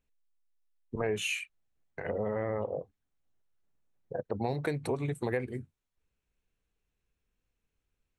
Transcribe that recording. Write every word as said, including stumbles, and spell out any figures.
ماشي. آه... طب ممكن تقول لي في مجال ايه؟